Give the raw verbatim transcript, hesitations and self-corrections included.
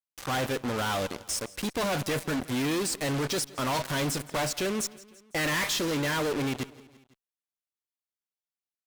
private morality. So people have different views, and we're just on all kinds of questions, and actually now what we need to